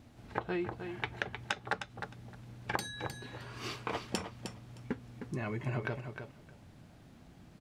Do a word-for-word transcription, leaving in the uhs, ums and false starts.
Tight, tight. Now we can hook up and hook up.